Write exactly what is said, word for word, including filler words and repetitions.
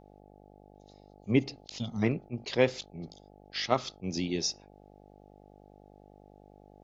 Mit vereinten Kräften schafften sie es.